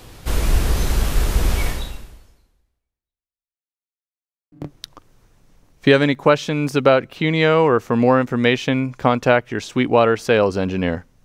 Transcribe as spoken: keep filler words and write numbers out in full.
If you have any questions about Cuneo or for more information, contact your Sweetwater sales engineer.